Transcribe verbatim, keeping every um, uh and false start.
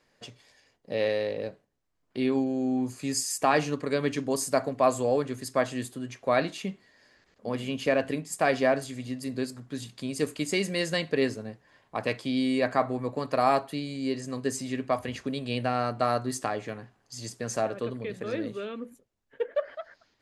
É, eu fiz estágio no programa de bolsas da Compasuol, onde eu fiz parte do estudo de quality, onde a gente era trinta estagiários divididos em dois grupos de quinze. Eu fiquei seis meses na empresa, né? Até que acabou meu contrato e eles não decidiram ir pra frente com ninguém da, da, do estágio, né? Eles dispensaram Caraca, todo mundo, infelizmente. Dois anos.